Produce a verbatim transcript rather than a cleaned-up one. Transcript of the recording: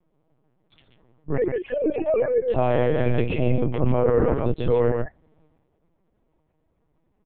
Retired and became a promoter of the tour.